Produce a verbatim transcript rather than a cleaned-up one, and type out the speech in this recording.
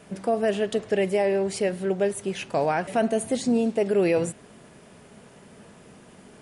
Wyjątkowe rzeczy, które dzieją się w lubelskich szkołach, fantastycznie integrują.